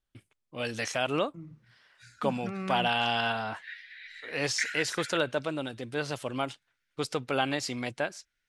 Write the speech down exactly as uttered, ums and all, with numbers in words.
o el dejarlo, como Ujú. para... Es, es justo la etapa en donde te empiezas a formar justo planes y metas